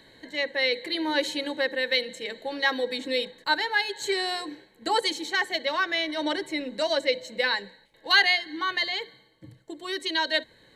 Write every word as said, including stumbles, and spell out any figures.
Pe crimă și nu pe prevenție, cum ne-am obișnuit. Avem aici douăzeci și șase de oameni omorâți în douăzeci de ani. Oare mamele cu puiuții n-au drept?